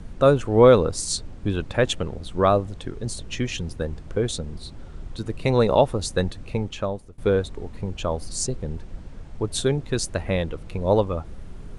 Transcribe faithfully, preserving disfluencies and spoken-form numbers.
Those royalists whose attachment was rather to institutions than to persons, to the kingly office than to King Charles the First or King Charles the Second, would soon kiss the hand of King Oliver.